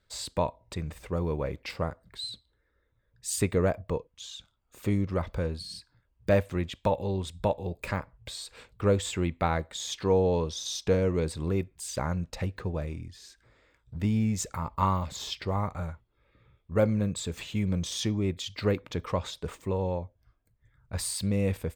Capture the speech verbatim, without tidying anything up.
spot in throwaway tracks. Cigarette butts, food wrappers, beverage bottles, bottle caps, grocery bags, straws, stirrers, lids and takeaways. These are our strata, remnants of human sewage draped across the floor. A smear for